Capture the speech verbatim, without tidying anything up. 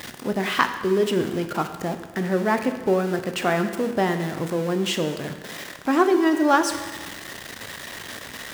with her hat belligerently cocked up, and her racket borne like a triumphal banner over one shoulder, for having heard the last